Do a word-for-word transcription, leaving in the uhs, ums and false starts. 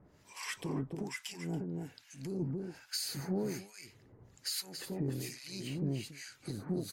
что у Пушкина был бы свой собственный личный звук.